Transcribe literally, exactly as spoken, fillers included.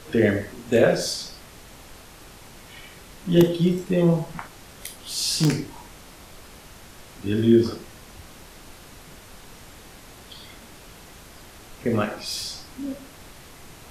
tempo dez. E aqui tem cinco. Beleza. O que mais?